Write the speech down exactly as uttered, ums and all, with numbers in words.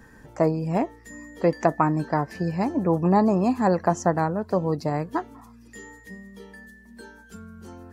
तई है तो इतना पानी काफ़ी है, डूबना नहीं है, हल्का सा डालो तो हो जाएगा।